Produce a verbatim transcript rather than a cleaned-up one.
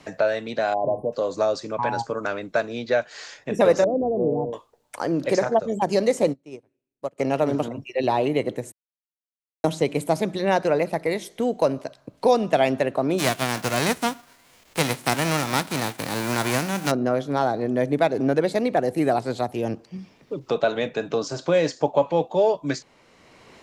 falta de mirar hacia todos lados, sino apenas por una ventanilla. Y sobre Entonces, todo no de mirar. Creo que la exacto. sensación de sentir, porque no es lo mismo Ujú. sentir el aire, que te, no sé, que estás en plena naturaleza, que eres tú contra, contra, entre comillas, la naturaleza, que el estar en una máquina. Al final, en un avión no, no, no es nada, no, es ni pare- no debe ser ni parecida la sensación. Totalmente. Entonces, pues poco a poco me